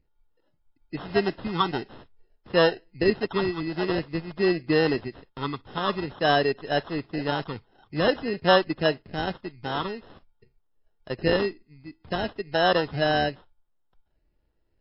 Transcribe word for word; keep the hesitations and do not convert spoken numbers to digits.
this is in the two hundreds. So basically, when you're doing this, this is doing damage. It's, on the positive side, it's actually physical. You like to type because plastic bottles, okay, plastic bottles have